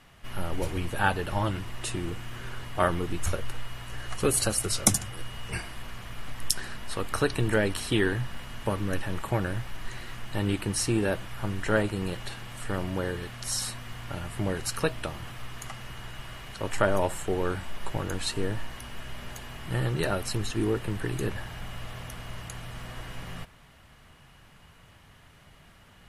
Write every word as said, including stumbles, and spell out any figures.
uh, what we've added on to our movie clip. So let's test this out. So I'll click and drag here, bottom right hand corner, and you can see that I'm dragging it from where it's uh, from where it's clicked on. So I'll try all four corners here, and yeah, it seems to be working pretty good.